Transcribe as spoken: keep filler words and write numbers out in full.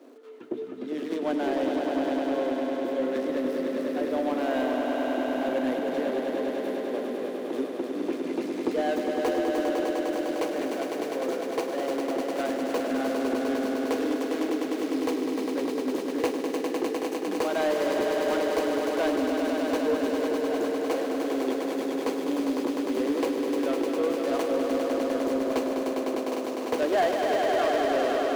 Usually when I, when I go for residence, I don't want to have an idea of what to do. Yeah, but, uh, yeah, yeah, yeah.